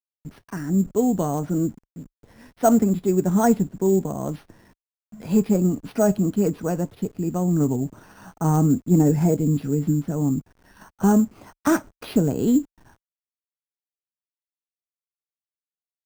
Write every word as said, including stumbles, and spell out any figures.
and bull bars, and something to do with the height of the bull bars hitting, striking kids where they're particularly vulnerable, um, you know, head injuries and so on. Um, actually,